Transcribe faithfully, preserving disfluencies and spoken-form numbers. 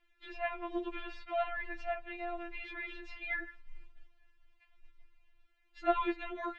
Just have a little bit of sputtering that's happening out in these regions here. It's not always going to work